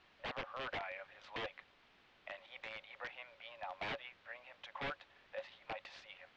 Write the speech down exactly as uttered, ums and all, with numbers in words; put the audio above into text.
never heard I of his like. And he bade Ibrahim bin al-Mahdi bring him to court, that he might see him.